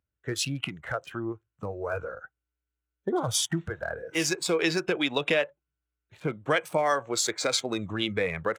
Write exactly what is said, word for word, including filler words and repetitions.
because he can cut through the weather. Think about how stupid that is. Is it so? Is it that we look at so Brett Favre was successful in Green Bay, and Brett